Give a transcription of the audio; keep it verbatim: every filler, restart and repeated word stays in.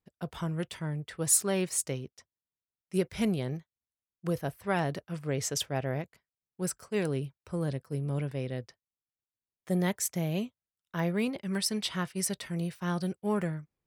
upon return to a slave state. The opinion, with a thread of racist rhetoric, was clearly politically motivated. The next day, Irene Emerson Chaffee's attorney filed an order